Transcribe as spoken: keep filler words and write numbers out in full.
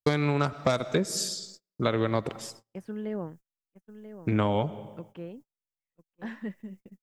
en unas partes, largo en otras. Es un león. Es un león. No. Ok. okay.